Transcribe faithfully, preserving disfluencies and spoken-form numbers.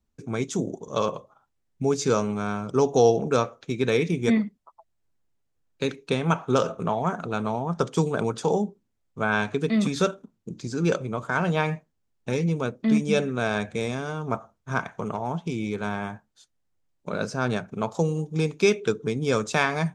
máy chủ ở môi trường uh, local cũng được, thì cái đấy thì việc ừ. cái cái mặt lợi của nó là nó tập trung lại một chỗ, và cái việc ừ. truy xuất thì dữ liệu thì nó khá là nhanh đấy. Nhưng mà ừ. tuy nhiên là cái mặt hại của nó thì là gọi là sao nhỉ, nó không liên kết được với nhiều trang á,